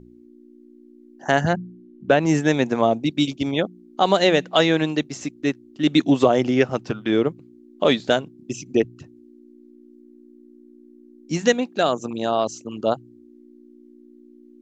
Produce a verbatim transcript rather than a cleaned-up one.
Hı hı. Ben izlemedim abi. Bir bilgim yok. Ama evet, ay önünde bisikletli bir uzaylıyı hatırlıyorum. O yüzden bisiklet. İzlemek lazım ya aslında.